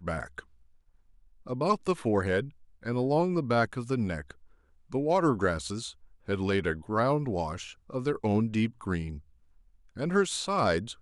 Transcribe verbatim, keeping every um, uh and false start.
Back. About the forehead and along the back of the neck, the water grasses had laid a ground wash of their own deep green, and her sides